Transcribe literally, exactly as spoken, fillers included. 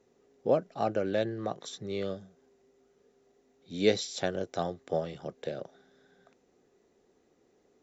what are the landmarks near Yes Chinatown Point Hotel